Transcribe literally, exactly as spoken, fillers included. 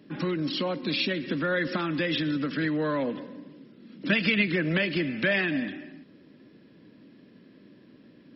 Putin sought to shake the very foundations of the free world, thinking he could make it bend.